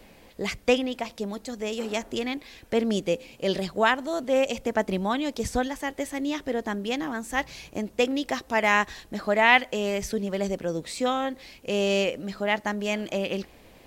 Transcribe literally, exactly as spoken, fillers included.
Las técnicas que muchos de ellos ya tienen permite el resguardo de este patrimonio que son las artesanías, pero también avanzar en técnicas para mejorar eh, sus niveles de producción, eh, mejorar también eh, el